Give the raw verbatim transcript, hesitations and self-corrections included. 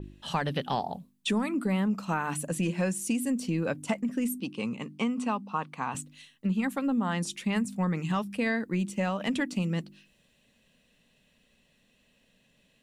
part of it all. Join Graham Class as he hosts season two of Technically Speaking, an Intel podcast, and hear from the minds transforming healthcare, retail, entertainment,